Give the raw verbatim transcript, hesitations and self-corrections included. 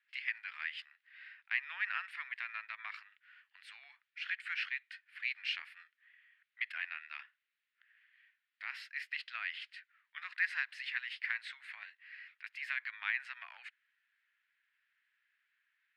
die Hände reichen, einen neuen Anfang miteinander machen und so Schritt für Schritt Frieden schaffen. Miteinander. Das ist nicht leicht und auch deshalb sicherlich kein Zufall, dass dieser gemeinsame Auftrag